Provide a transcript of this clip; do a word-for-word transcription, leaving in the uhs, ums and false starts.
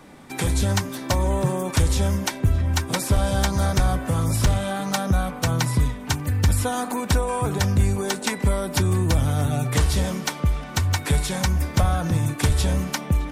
Catch him, oh catch him. Osayangana pan, sayangana pansi. Sakutold ndiwe chipatuwa. Catch him, catch him, pa me catch him.